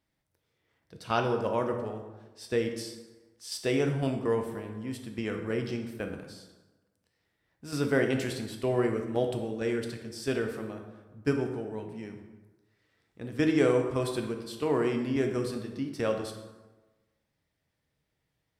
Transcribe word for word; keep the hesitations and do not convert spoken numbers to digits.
The title of the article states, "Stay-at-home girlfriend used to be a raging feminist." This is a very interesting story with multiple layers to consider from a biblical worldview. In a video posted with the story, Nia goes into detail to